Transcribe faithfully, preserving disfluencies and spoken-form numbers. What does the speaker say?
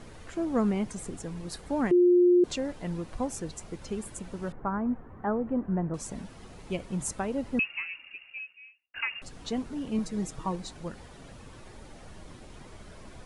True Romanticism was foreign in nature and repulsive to the tastes of the refined, elegant Mendelssohn, yet in spite of him, gently into his polished work.